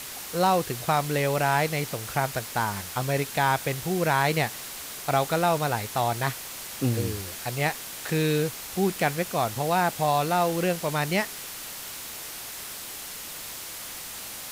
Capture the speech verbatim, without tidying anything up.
เล่าถึงความเลวร้ายในสงครามต่างๆอเมริกาเป็นผู้ร้ายเนี่ยเราก็เล่ามาหลายตอนนะเอออันเนี้ยคือพูดกันไว้ก่อนเพราะว่าพอเล่าเรื่องประมาณเนี้ย